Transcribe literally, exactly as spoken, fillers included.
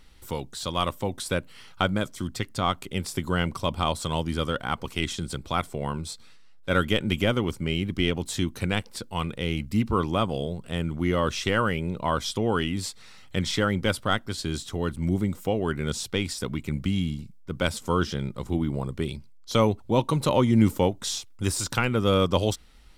folks, a lot of folks that I've met through TikTok, Instagram, Clubhouse, and all these other applications and platforms that are getting together with me to be able to connect on a deeper level. And we are sharing our stories and sharing best practices towards moving forward in a space that we can be the best version of who we want to be. So welcome to all you new folks. This is kind of the, the whole